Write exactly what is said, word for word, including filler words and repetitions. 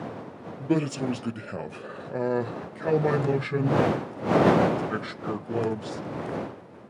but it's always good to have. Uh, calamine lotion, extra pair of gloves,